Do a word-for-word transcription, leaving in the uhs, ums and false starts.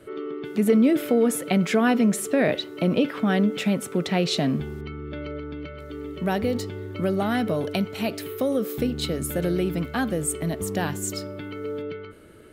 There's a new force and driving spirit in equine transportation. Rugged, reliable and packed full of features that are leaving others in its dust.